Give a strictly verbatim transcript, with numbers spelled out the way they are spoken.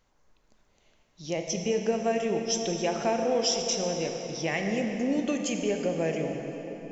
Я тебе говорю, что я хороший человек, я не буду тебе говорю.